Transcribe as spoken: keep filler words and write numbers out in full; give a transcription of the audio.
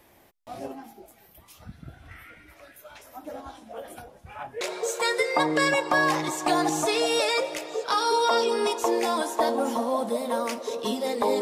Standing up, everybody's gonna see it. Oh, all you need to know is that we're holding on, even if